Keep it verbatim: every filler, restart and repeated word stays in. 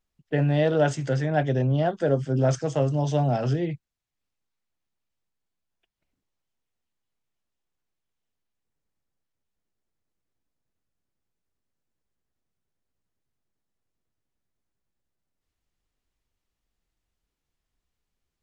tener la situación en la que tenían, pero pues las cosas no son así.